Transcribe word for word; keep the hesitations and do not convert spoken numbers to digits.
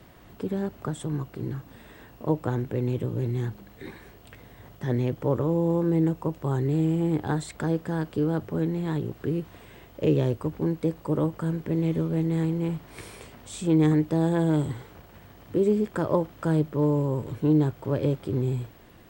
Kira kaso makina o kampeniro venea tane poro menoko pane askai ka kiwa poene ayupi e yai ko punte koro kampeniro venea ine sine anta piri ka okai po hinakwa ekine